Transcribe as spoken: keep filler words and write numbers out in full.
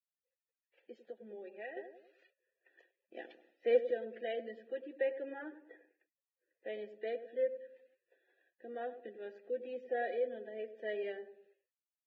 Ist doch mooi, hè? Ja, ze heeft er een kleine scootyback gemacht. Kleines Backflip gemacht mit was Goodies da in und da heeft zij uh,